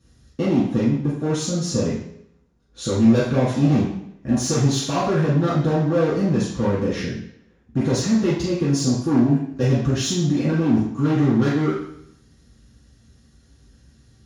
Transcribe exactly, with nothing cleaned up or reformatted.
anything before sunsetting. So he left off eating, and said his father had not done well in this prohibition, because had they taken some food, they had pursued the animal with greater rigor